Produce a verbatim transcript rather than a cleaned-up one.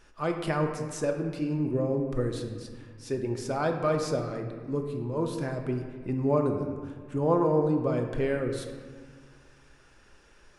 I counted seventeen grown persons sitting side by side, looking most happy in one of them, drawn only by a pair of